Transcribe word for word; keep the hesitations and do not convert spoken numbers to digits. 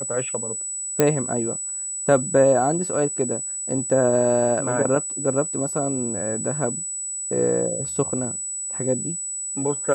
هتعيشها برضه. فاهم، ايوه. طب آه، عندي سؤال كده. انت معاك. جربت جربت مثلا آه، دهب، آه، السخنة، الحاجات دي؟ بص